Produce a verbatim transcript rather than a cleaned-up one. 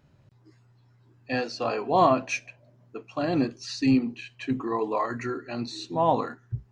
As I watched, the planets seemed to grow larger and smaller.